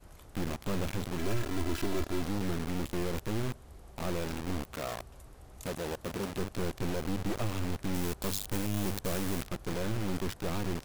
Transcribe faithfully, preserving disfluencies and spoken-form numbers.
فيما قال حزب الله أنه شنت هجوما بمسيرتين على الموقع. هذا وقد ردت تل أبيب بأعنف قصف مدفعي حتى الآن منذ اشتعال